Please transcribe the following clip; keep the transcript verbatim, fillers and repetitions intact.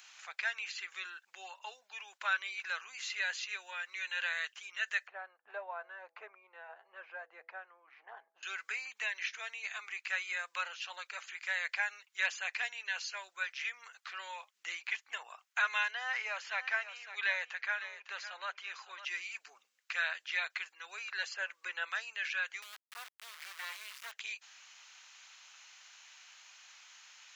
فەکانی سیڤیل بۆ ئەو گروپانەی لە ڕووی سیاسیەوە نوێنەرایەتی نەدەکران لەوانە کەمینە نەژادیەکان و ژنان. زۆربەی دانیشتوانی ئەمریکاییە بەڕەچەڵک ئەفریقایەکان یاساکانی ناسراو بە جیم کرۆ دەیگرتنەوە. ئەمانە یاساکانی ویلایەتەکان و دەسەڵاتی خۆجێیی بوون کە جیاکردنەوەی لەسەر بنەمای نەژادی و فەرق و جودایی زەقی